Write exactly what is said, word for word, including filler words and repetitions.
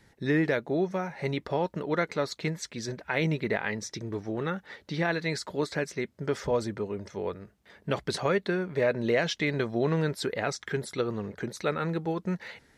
Lilda Gowa, Henny Porten oder Klaus Kinski sind einige der einstigen Bewohner, die hier allerdings großteils lebten, bevor sie berühmt wurden. Noch bis heute werden leerstehende Wohnungen zuerst Künstlerinnen und Künstlern angeboten,